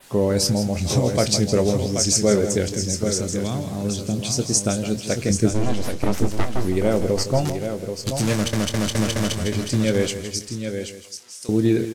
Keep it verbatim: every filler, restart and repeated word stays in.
Ako ja som mal možno opačný problém, že si svoje veci až tak nepresadzoval, ale že tam čo sa ti stane, že to také intenzívne, že také víre obrovskom, že ty nemáš, nemáš, nemáš, nemáš, nemáš, že ty nevieš, že ty nevieš, ľudí